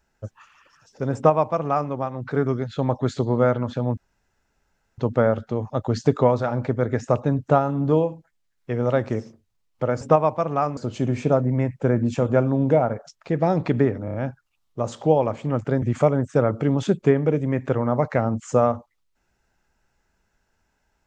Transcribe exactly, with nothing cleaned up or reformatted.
Se ne stava parlando, ma non credo che insomma questo governo sia molto aperto a queste cose, anche perché sta tentando, e vedrai che pre- stava parlando, adesso ci riuscirà di mettere, diciamo, di allungare, che va anche bene, eh, la scuola fino al trenta, di farla iniziare al primo settembre, e di mettere una vacanza